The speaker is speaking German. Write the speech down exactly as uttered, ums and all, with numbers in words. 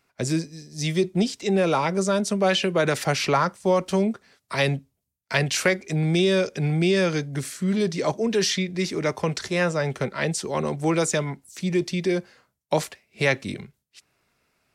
Also sie wird nicht in der Lage sein, zum Beispiel bei der Verschlagwortung ein, ein Track in, mehr, in mehrere Gefühle, die auch unterschiedlich oder konträr sein können, einzuordnen, obwohl das ja viele Titel oft hergeben.